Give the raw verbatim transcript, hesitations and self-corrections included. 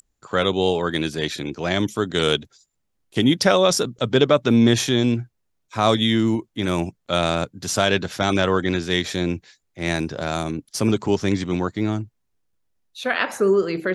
credible organization, Glam for Good. Can you tell us a, a bit about the mission, how you, you know, uh, decided to found that organization, and um, some of the cool things you've been working on? Sure, absolutely. For